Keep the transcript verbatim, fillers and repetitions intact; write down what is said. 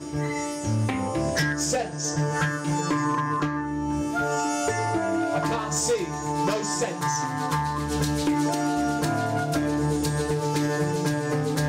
Sense. I can't see. No sense.